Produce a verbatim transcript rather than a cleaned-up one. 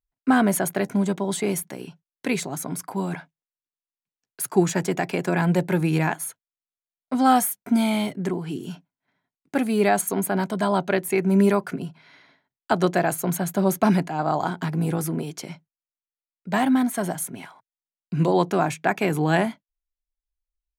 Máme sa stretnúť o pol šiestej. Prišla som skôr. Skúšate takéto rande prvý raz? Vlastne druhý. Prvý raz som sa na to dala pred siedmimi rokmi. A doteraz som sa z toho spamätávala, ak mi rozumiete. Barman sa zasmial. Bolo to až také zlé?